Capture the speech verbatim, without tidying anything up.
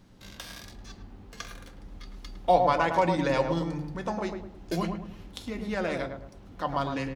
ออกมาได้ก็ดีแล้วมึงไม่ต้องไปโอ๊ยเครียดที่อะไรกันกับมันเลย